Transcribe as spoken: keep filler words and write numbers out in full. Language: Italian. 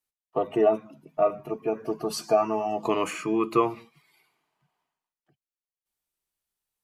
Qualche al- altro piatto toscano conosciuto?